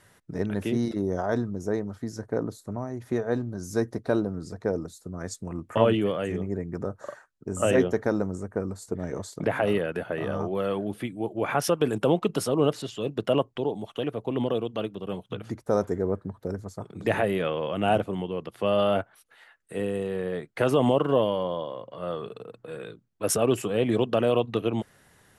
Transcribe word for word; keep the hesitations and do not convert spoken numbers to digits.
لان في اكيد. علم زي ما في الذكاء الاصطناعي، في علم ازاي تكلم الذكاء الاصطناعي اسمه البرومبت ايوه ايوه انجينيرنج ده. ازاي ايوه. تكلم الذكاء الاصطناعي اصلا دي ف حقيقة دي حقيقة آه و- وفي و- وحسب ال... انت ممكن تسأله نفس السؤال بثلاث طرق مختلفة، كل مرة يرد عليك بطريقة مختلفة. اديك ثلاث اجابات مختلفة، صح دي بالظبط. حقيقة اه، انا عارف الموضوع ده. ف آه، كذا مرة آه، آه، بسأله سؤال يرد عليا رد غير